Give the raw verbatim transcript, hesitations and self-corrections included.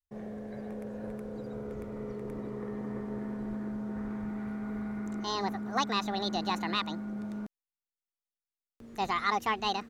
And with LakeMaster, we need to adjust our mapping. There's our auto chart data.